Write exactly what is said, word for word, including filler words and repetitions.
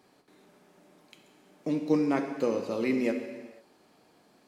Un connector de línia